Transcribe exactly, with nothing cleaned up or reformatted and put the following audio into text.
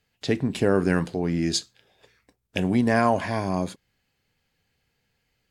taking care of their employees. And we now have